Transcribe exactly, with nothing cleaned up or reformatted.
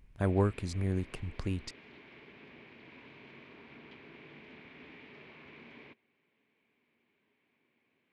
My work is nearly complete.